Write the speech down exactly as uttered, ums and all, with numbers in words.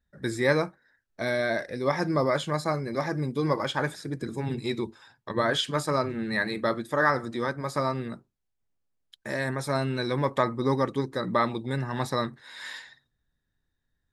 بزياده. آه الواحد ما بقاش مثلا، الواحد من دول ما بقاش عارف يسيب التليفون من ايده. ما بقاش مثلا يعني بقى بيتفرج على فيديوهات مثلا، آه مثلا اللي هم بتاع البلوجر دول كان بقى مدمنها مثلا.